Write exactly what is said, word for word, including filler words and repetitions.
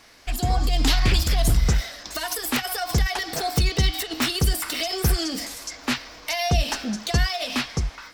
So, den Packbegriff. Was ist das auf deinem Profilbild für ein Pieses Grinsen? Ey, geil.